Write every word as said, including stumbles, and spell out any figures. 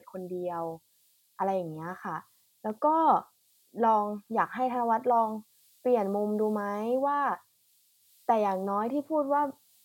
คนเดียวอะไรอย่างเงี้ยค่ะแล้วก็ลองอยากให้ธนวัฒน์ลองเปลี่ยนมุมดูไหมว่าแต่อย่างน้อยที่พูดว่า